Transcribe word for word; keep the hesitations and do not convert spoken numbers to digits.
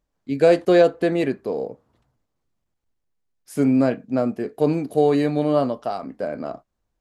意外とやってみると、すんなり、なんて、こん、こういうものなのか、みたいな。